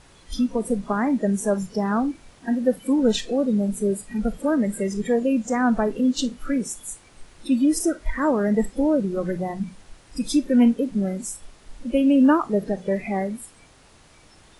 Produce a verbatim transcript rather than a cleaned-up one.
people to bind themselves down under the foolish ordinances and performances which are laid down by ancient priests, to usurp power and authority over them, to keep them in ignorance, that they may not lift up their heads.